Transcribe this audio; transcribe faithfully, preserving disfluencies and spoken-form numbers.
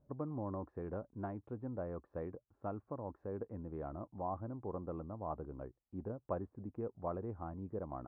Carbon monoxide, nitrogen dioxide, sulphur oxide എന്നിവയാണ് വാഹനം പുറന്തള്ളുന്ന വാതകങ്ങൾ. ഇത് പരിസ്ഥിതിക്ക് വളരെ ഹാനികരമാണ്.